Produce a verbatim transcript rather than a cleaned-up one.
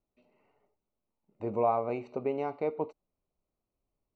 Vyvolávají v tobě nějaké pocity?